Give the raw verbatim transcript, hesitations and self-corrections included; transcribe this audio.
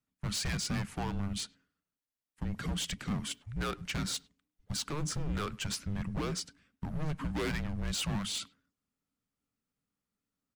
for C S A farmers from coast to coast, not just Wisconsin, not just the Midwest, but really providing a resource